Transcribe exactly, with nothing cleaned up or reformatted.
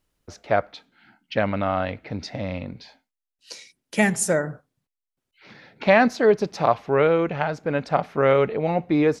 has kept Gemini contained. Cancer. Cancer, it's a tough road, has been a tough road. It won't be as